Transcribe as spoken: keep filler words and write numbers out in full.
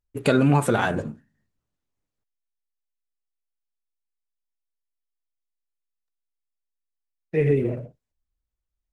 بيتكلموها في العالم. ايه هي؟